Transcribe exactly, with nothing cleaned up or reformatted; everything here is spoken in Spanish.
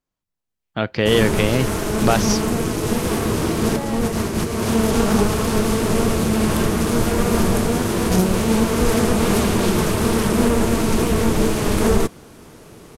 Ok, ok. Vas.